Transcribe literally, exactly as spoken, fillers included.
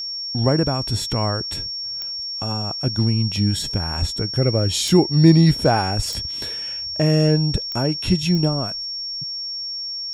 right about to start uh, a green juice fast, a kind of a short mini fast. And I kid you not,